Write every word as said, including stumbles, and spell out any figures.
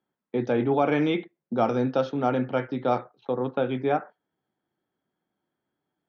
Eta hirugarrenik, gardentasunaren praktika zorrotza egitea